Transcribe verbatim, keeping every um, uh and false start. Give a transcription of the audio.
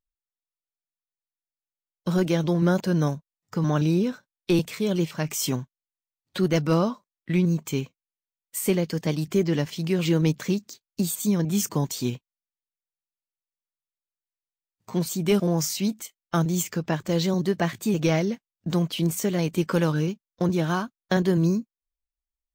Regardons maintenant comment lire et écrire les fractions. Tout d'abord, l'unité. C'est la totalité de la figure géométrique, ici un disque entier. Considérons ensuite un disque partagé en deux parties égales, dont une seule a été colorée, on dira un demi.